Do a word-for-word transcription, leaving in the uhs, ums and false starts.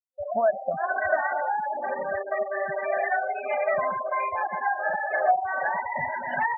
Fuerte.